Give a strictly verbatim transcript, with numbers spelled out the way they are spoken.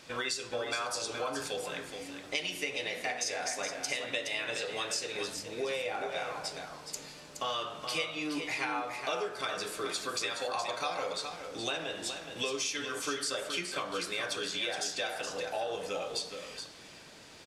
And reasonable amounts is a wonderful thing. Anything in excess, like ten bananas at one sitting, is way out of bounds. Um, can you have other kinds of fruits? For example, avocados, lemons, low sugar fruits like cucumbers? And the answer is yes, definitely, all of those.